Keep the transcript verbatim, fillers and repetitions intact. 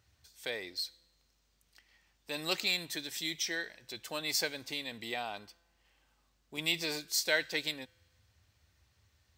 phase. Then looking to the future, to twenty seventeen and beyond, we need to start taking